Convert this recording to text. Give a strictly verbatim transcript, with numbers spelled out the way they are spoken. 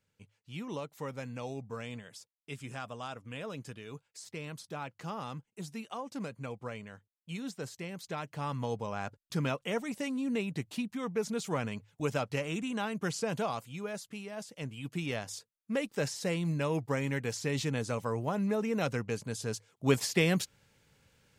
you look for the no-brainers. If you have a lot of mailing to do, Stamps dot com is the ultimate no-brainer. Use the Stamps dot com mobile app to mail everything you need to keep your business running with up to eighty-nine percent off U S P S and U P S. Make the same no-brainer decision as over one million other businesses with Stamps.